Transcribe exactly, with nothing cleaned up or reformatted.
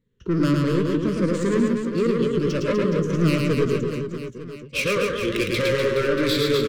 Kullanmayı tasarısının geri getirici olmasını arz edelim. Sure, you can turn over every system.